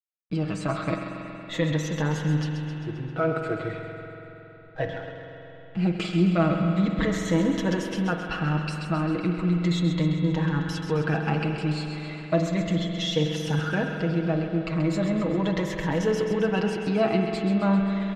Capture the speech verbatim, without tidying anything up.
Ihre Sache. Schön, dass Sie da sind. Guten Dank, Vicky. Weiter. Herr Kleber, wie präsent war das Thema Papstwahl im politischen Denken der Habsburger eigentlich? War das wirklich Chefsache der jeweiligen Kaiserin oder des Kaisers oder war das eher ein Thema